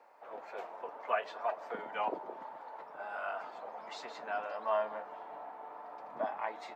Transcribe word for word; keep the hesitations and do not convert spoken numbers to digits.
Also put plates of hot food on. Uh, so I'm going to be sitting there at the moment, about eighty